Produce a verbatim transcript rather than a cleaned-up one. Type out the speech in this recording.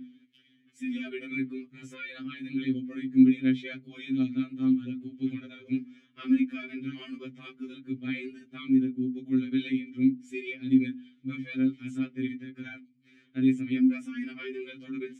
Syria விடமளிக்கும் ரசாயன ஆயுதங்களை ஒப்படைக்கும்படி Russia கோரியதால் தான் தாம் அதற்கு ஒப்புக்கொண்டதாகவும் அமெரிக்காவின் ராணுவ தாக்குதலுக்கு பயந்து தாம் இதற்கு ஒப்புக்கொள்ளவில்லை என்றும் சிரிய அதிபர் பஷர் அல் அசாத் தெரிவித்திருக்கிறார். அதே சமயம் ரசாயன ஆயுதங்கள் தொடர்பில்